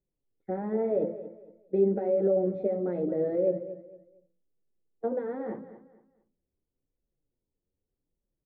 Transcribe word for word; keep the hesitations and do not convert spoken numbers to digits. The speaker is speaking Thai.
ใช่บินไปลงเชียงใหม่เลยแล้วนะ